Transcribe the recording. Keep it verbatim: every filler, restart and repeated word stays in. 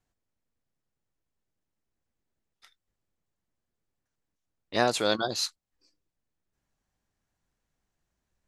Yeah, that's really nice.